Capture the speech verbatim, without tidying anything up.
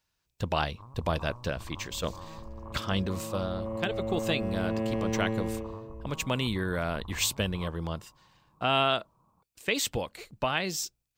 to buy to buy that uh, feature. So kind of uh, kind of a cool thing uh, to keep on track of how much money you're uh, you're spending every month. Uh, Facebook buys